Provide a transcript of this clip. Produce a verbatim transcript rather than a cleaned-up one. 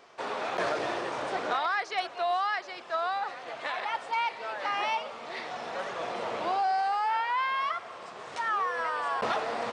Ó, oh, ajeitou, ajeitou. Olha a técnica, hein?